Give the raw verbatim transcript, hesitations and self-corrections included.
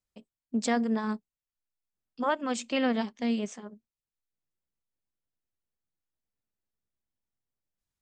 जगना, बहुत मुश्किल हो जाता है ये सब।